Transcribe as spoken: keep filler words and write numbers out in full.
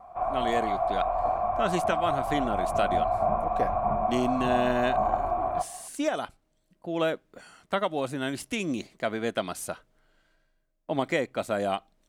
nämä oli eri juttuja. Tämä on siis tämä vanha Finnaarin stadion. Okei. Okay. Niin äh, siellä, kuule, takavuosina niin Stingi kävi vetämässä oma keikkansa ja